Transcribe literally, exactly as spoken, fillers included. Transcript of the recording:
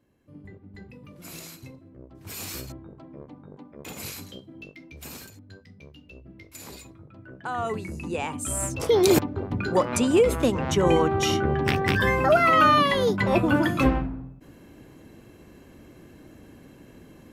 Oh, yes. What do you think, George? Hooray!